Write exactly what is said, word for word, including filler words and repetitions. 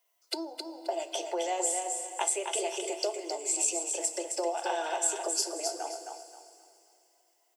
tú, tú para que puedas hacer que la gente tome una decisión respecto a si consume o no.